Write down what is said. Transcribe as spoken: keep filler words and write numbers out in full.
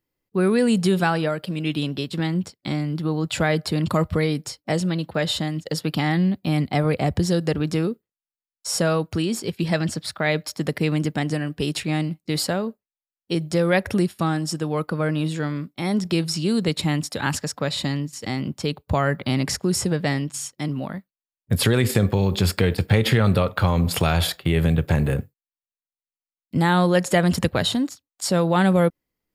We really do value our community engagement, and we will try to incorporate as many questions as we can in every episode that we do. So please, if you haven't subscribed to the Kyiv Independent on Patreon, do so. It directly funds the work of our newsroom and gives you the chance to ask us questions and take part in exclusive events and more. It's really simple. Just go to patreon.com slash Kyiv Independent. Now let's dive into the questions. So one of our